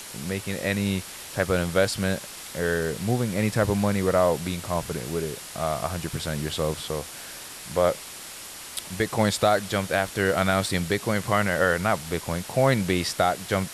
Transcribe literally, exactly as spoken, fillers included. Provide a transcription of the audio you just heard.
making any type of investment or moving any type of money without being confident with it uh, one hundred percent yourself. So, but Bitcoin stock jumped after announcing Bitcoin partner, or not Bitcoin, Coinbase stock jumped